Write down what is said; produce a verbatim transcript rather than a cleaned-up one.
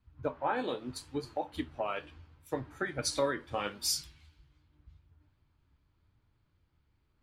The island was occupied from prehistoric times.